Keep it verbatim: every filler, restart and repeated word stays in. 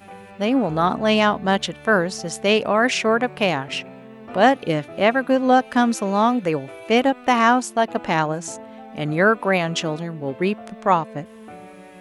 They will not lay out much at first as they are short of cash, but if ever good luck comes along, they will fit up the house like a palace, and your grandchildren will reap the profit.